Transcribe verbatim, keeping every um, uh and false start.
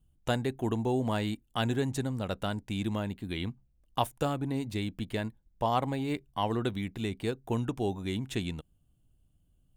തന്റെ കുടുംബവുമായി അനുരഞ്ജനം നടത്താൻ തീരുമാനിക്കുകയും അഫ്താബിനെ ജയിപ്പിക്കാൻ പാർമയെ അവളുടെ വീട്ടിലേക്ക് കൊണ്ടുപോകുകയും ചെയ്യുന്നു.